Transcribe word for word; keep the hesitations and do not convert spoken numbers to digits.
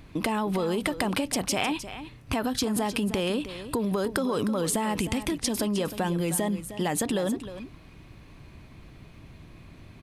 cao với các cam kết chặt chẽ. Theo các chuyên gia kinh tế, cùng với cơ hội mở ra thì thách thức cho doanh nghiệp và người dân là rất lớn.